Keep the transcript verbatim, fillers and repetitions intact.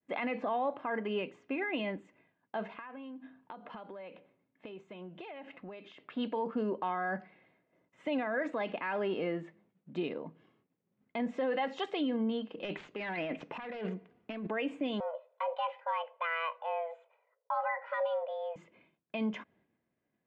And it's all part of the experience of having a public-facing gift, which people who are singers like Allie is do. And so that's just a unique experience. Part of embracing a gift like that is overcoming these internal